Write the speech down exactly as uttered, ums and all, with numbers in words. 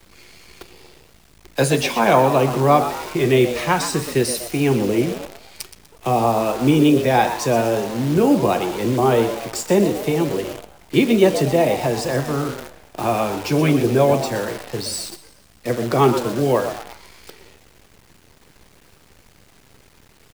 As a child, I grew up in a pacifist family, uh, meaning that uh, nobody in my extended family, even yet today, has ever uh, joined the military, has ever gone to war.